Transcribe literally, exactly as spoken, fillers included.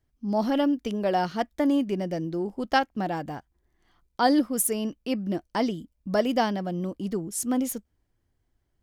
ಮೊಹರಂ ತಿಂಗಳ ಹತ್ತನೇ ದಿನದಂದು ಹುತಾತ್ಮರಾದ ಅಲ್ ಹುಸೇನ್ ಇಬ್ನ್ ಅಲಿ ಬಲಿದಾನವನ್ನು ಇದು ಸ್ಮರಿಸು